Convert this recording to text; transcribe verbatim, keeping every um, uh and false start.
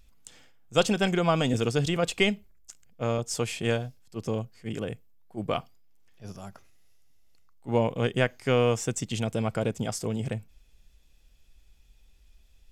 Začne ten, kdo má méně z rozehřívačky, uh, což je v tuto chvíli Kuba. Je to tak. Kubo, jak uh, se cítíš na téma karetní a stolní hry?